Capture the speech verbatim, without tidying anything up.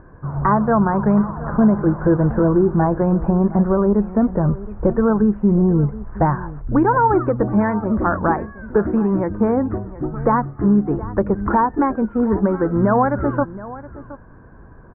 Advil Migraine is clinically proven to relieve migraine pain and related symptoms. Get the relief you need fast. We don't always get the parenting part right, but feeding your kids, that's easy because Kraft Mac and Cheese is made with no artificial...